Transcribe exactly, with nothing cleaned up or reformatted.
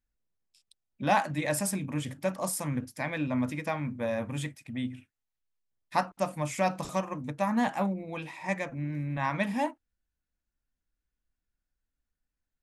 لا، دي اساس البروجكتات اصلا اللي بتتعمل لما تيجي تعمل ب- بروجكت كبير. حتى في مشروع التخرج بتاعنا اول حاجه بنعملها.